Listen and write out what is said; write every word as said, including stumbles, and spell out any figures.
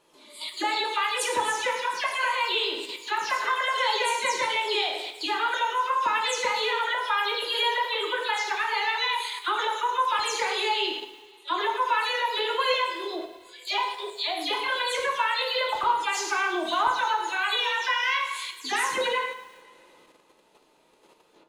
मैं जो पानी की समस्या कब तक रहेगी, कब तक हम लोग ऐसे चलेंगे कि हम लोगों को पानी चाहिए, हम लोग पानी के लिए तो बिल्कुल परेशान है ना, हम लोगों को पानी चाहिए ही, हम लोग को पानी तो बिल्कुल एक डेढ़ महीने से पानी के लिए बहुत परेशान हूँ, बहुत गाड़ी आता है दस मिनट